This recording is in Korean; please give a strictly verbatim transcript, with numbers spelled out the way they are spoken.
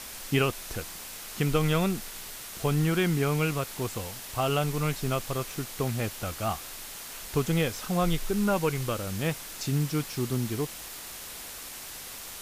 이렇듯 김덕령은 권율의 명을 받고서 반란군을 진압하러 출동했다가 도중에 상황이 끝나버린 바람에 진주 주둔지로